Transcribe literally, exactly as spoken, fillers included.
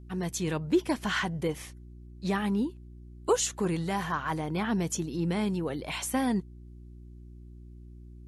نعمة ربك فحدث، يعني اشكر الله على نعمة الإيمان والإحسان